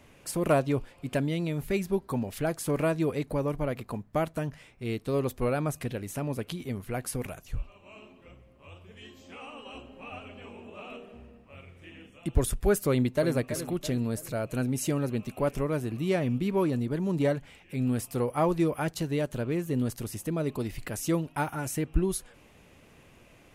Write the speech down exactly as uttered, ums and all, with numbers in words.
Flaxo Radio y también en Facebook como Flaxo Radio Ecuador para que compartan eh, todos los programas que realizamos aquí en Flaxo Radio. Y por supuesto, invitarles a que escuchen nuestra transmisión las veinticuatro horas del día en vivo y a nivel mundial en nuestro audio H D a través de nuestro sistema de codificación A A C Plus.